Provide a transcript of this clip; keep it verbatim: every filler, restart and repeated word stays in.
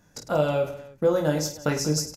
of really nice places